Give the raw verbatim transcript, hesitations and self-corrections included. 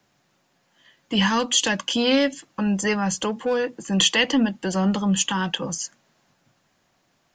Die Hauptstadt Kiew und Sewastopol sind Städte mit besonderem Status.